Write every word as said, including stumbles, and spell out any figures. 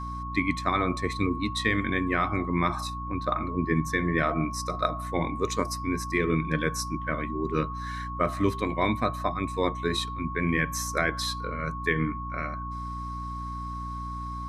digitale und Technologiethemen in den Jahren gemacht, unter anderem den zehn Milliarden Start-up-Fonds im Wirtschaftsministerium in der letzten Periode, war für Luft- und Raumfahrt verantwortlich und bin jetzt seit äh, dem äh,